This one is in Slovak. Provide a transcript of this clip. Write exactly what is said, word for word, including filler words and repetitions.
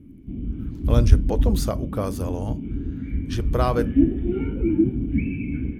Lenže potom sa ukázalo, že práve